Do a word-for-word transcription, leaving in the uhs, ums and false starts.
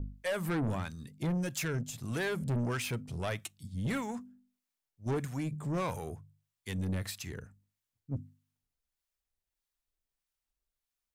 everyone in the church lived and worshiped like you, would we grow in the next year?